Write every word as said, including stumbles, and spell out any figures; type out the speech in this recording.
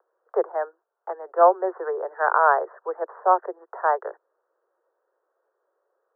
Looked at him, and the dull misery in her eyes would have softened a tiger.